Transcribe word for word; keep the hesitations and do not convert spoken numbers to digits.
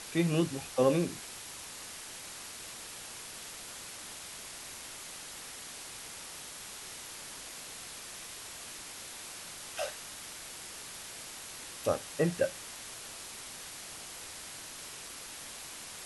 في هنود محترمين. طيب انت